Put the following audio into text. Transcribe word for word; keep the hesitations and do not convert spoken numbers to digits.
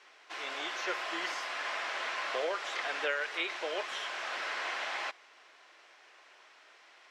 in each of these boards, and there are eight boards.